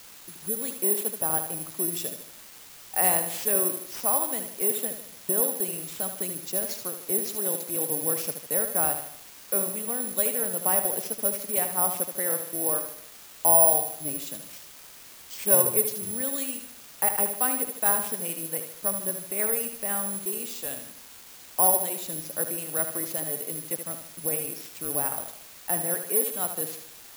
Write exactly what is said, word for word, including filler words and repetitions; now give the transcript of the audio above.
really is about inclusion. And so Solomon isn't building something just for Israel to be able to worship their God. Uh, we learn later in the Bible it's supposed to be a house of prayer for all nations. So it's really, I, I find it fascinating that from the very foundation, all nations are being represented in different ways throughout. And there is not this